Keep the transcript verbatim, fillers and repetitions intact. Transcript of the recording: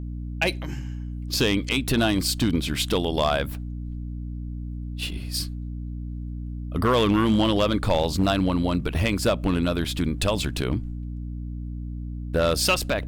I saying eight to nine students are still alive. Jeez. A girl in room one eleven calls nine one one but hangs up when another student tells her to. The suspect